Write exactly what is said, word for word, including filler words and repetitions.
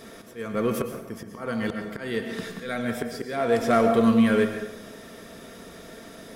y andaluzas participaran en las calles de la necesidad de esa autonomía de